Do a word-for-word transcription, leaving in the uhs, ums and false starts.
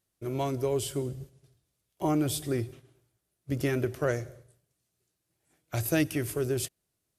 among those who honestly began to pray. I thank you for this